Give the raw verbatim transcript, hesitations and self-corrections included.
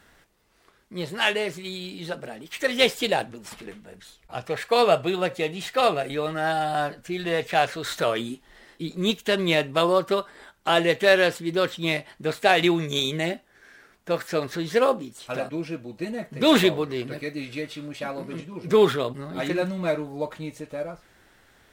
Nie znaleźli i zabrali. czterdzieści lat był sklep Bebski. A to szkoła była kiedyś szkoła i ona tyle czasu stoi. I nikt tam nie dbał o to, ale teraz widocznie dostali unijne, to chcą coś zrobić. Ale to. duży budynek tej Duży szkoły. budynek. To kiedyś dzieci musiało być dużo. Dużo. No, A ile ten... numerów w Łoknicy teraz?